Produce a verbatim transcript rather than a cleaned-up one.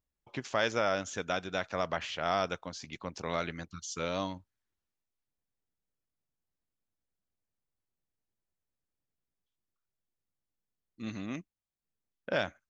O que faz a ansiedade dar aquela baixada, conseguir controlar a alimentação. Uhum. É.